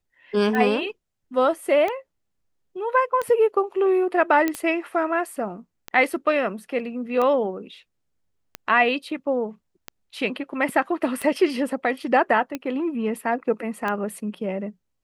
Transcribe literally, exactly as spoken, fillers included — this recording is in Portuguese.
Uhum. Aí você não vai conseguir concluir o trabalho sem informação. Aí suponhamos que ele enviou hoje. Aí, tipo, tinha que começar a contar os sete dias a partir da data que ele envia, sabe? Que eu pensava assim que era.